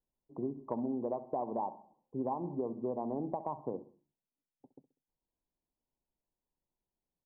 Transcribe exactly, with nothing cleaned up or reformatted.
Trist com un groc daurat, tirant lleugerament a cafè.